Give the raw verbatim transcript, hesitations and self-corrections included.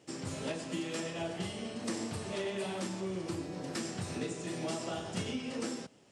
Respirez la vie et l'amour, laissez-moi partir.